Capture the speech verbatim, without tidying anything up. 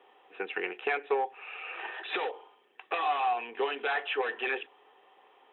since we're going to cancel. So um, going back to our Guinness